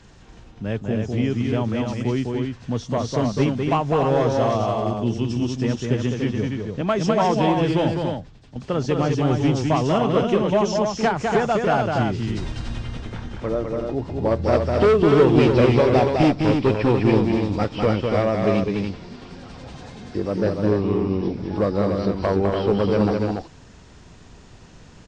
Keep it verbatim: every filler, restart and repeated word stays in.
Né, com o vírus, realmente foi uma situação bem pavorosa dos últimos tempos que a gente viveu. É mais um áudio aí, né, João? Vamos trazer mais um ouvinte falando aqui no nosso Café da Tarde. Boa tarde a todos os ouvintes aí, jogar pipa, eu estou te ouvindo, Maxwell, parabéns pela abertura do programa que você falou sobre a democracia.